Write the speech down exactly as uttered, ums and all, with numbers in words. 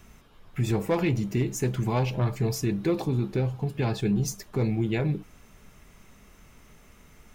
Plusieurs fois réédité, cet ouvrage a influencé d'autres auteurs conspirationnistes comme William